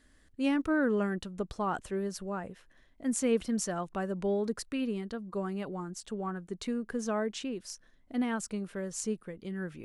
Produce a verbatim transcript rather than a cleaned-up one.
The emperor learnt of the plot through his wife, and saved himself by the bold expedient of going at once to one of the two Khazar chiefs and asking for a secret interview.